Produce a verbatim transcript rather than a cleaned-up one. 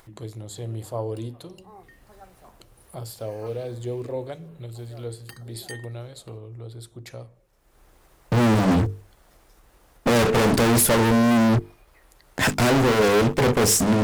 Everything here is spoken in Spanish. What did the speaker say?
Pues no sé, mi favorito hasta ahora es Joe Rogan. No sé si lo has visto alguna vez o lo has escuchado. Mm, de pronto he visto algún, algo de él, pero pues no,